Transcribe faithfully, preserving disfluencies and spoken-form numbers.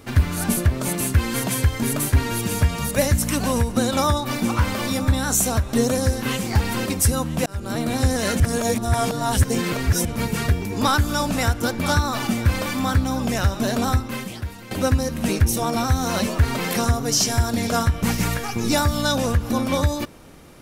ቤት ግቡ ብሎ የሚያሳድር ኢትዮጵያን አይነት አላስቲ ማነው የሚያጠጣ ማነው የሚያበላ በምድሪቷ ላይ ካበሻ ሌላ ያለው ሁሉ